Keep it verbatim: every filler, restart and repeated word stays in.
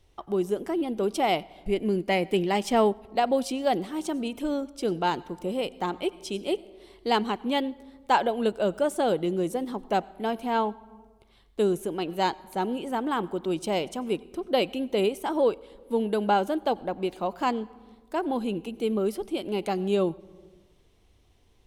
Bồi dưỡng các nhân tố trẻ, huyện Mường Tè, tỉnh Lai Châu đã bố trí gần hai trăm bí thư, trưởng bản thuộc thế hệ tám x, chín x, làm hạt nhân, tạo động lực ở cơ sở để người dân học tập, noi theo. Từ sự mạnh dạn, dám nghĩ dám làm của tuổi trẻ trong việc thúc đẩy kinh tế, xã hội, vùng đồng bào dân tộc đặc biệt khó khăn, các mô hình kinh tế mới xuất hiện ngày càng nhiều.